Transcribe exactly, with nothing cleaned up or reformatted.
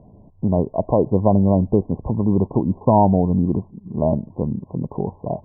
you know, approach of running your own business probably would have taught you far more than you would have learned from, from the course there.